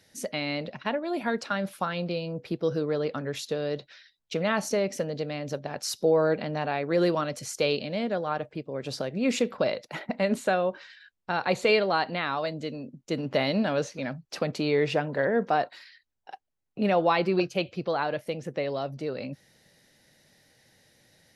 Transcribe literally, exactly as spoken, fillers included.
and had a really hard time finding people who really understood gymnastics and the demands of that sport, and that I really wanted to stay in it. A lot of people were just like, you should quit. And so uh, I say it a lot now and didn't, didn't then. I was, you know, twenty years younger, but you know, why do we take people out of things that they love doing?